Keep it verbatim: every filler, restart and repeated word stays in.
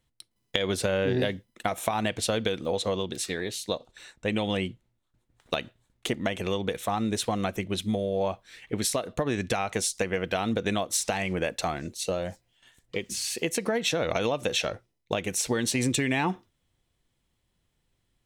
It was a, mm-hmm. a, a fun episode, but also a little bit serious. Look, they normally like keep making it a little bit fun. This one, I think, was more. It was like probably the darkest they've ever done, but they're not staying with that tone. So it's it's a great show. I love that show. Like it's we're in season two now.